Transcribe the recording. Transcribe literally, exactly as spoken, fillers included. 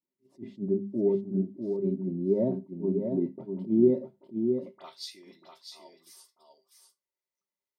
zwischen den Orten Sédinière und Le Paquier auf.